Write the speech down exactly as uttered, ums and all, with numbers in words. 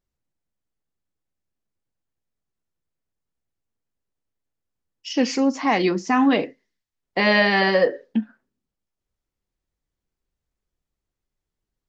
是蔬菜，有香味。呃，